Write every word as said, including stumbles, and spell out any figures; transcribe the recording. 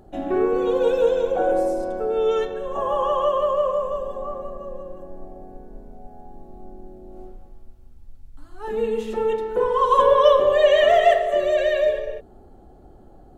I should go.